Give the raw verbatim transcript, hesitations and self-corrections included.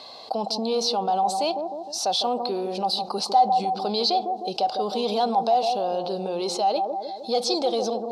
continuer sur ma lancée, sachant que je n'en suis qu'au stade du premier jet et qu'a priori rien ne m'empêche de me laisser aller. Y a-t-il des raisons